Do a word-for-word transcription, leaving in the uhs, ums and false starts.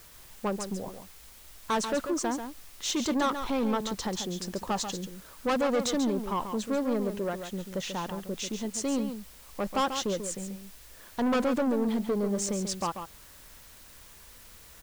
once more. As for Cosette, she did not pay much attention to the question whether the chimney-pot was really in the direction of the shadow which she had seen, or thought she had seen, and whether the moon had been in the same spot.